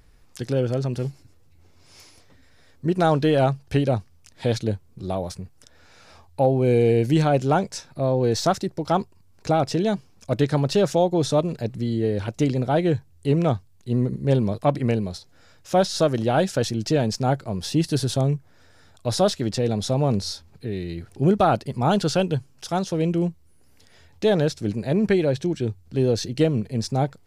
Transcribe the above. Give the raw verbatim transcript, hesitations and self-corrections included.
Det glæder vi os alle sammen til. Mit navn, det er Peter Hasle Laursen. Og øh, vi har et langt og øh, saftigt program klar til jer. Og det kommer til at foregå sådan, at vi øh, har delt en række emner imellem os, op imellem os. Først så vil jeg facilitere en snak om sidste sæson. Og så skal vi tale om sommerens øh, umiddelbart meget interessante transfervindue. Dernæst vil den anden Peter i studiet lede os igennem en snak